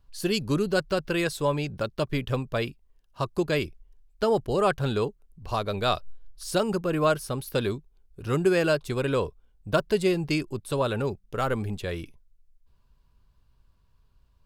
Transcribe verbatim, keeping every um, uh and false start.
శ్రీ గురు దత్తాత్రేయ స్వామి దత్తపీఠం పై హక్కుకై తమ పోరాటంలో భాగంగా సంఘ్ పరివార్ సంస్థలు రెండువేల చివరిలో దత్త జయంతి ఉత్సవాలను ప్రారంభించాయి.